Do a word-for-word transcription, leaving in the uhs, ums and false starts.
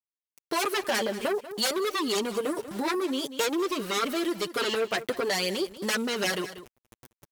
పూర్వకాలంలో ఎనిమిది ఏనుగులు భూమిని ఎనిమిది వేర్వేరు దిక్కులలో పట్టుకున్నాయని నమ్మేవారు.